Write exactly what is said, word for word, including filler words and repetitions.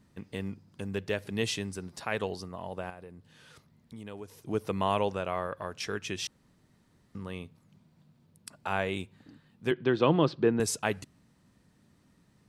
and, and, and the definitions and the titles and all that. And, you know, with, with the model that our, our church is, I, there, there's almost been this idea